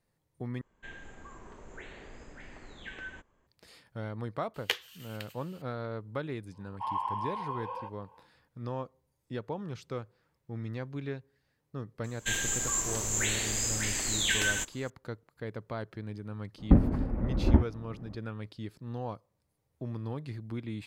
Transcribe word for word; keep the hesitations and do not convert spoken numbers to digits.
У меня... Мой папа, он болеет за «Динамо Киев», поддерживает его, но я помню, что у меня были, ну, понятно, что какая-то форма «Динамо Киев» была, кепка какая-то папина «Динамо Киев», мячи, возможно, «Динамо Киев», но у многих были